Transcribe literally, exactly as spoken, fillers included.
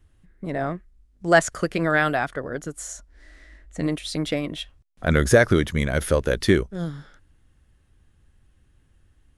you know, less clicking around afterwards. It's, it's an interesting change. I know exactly what you mean. I've felt that too. Ugh.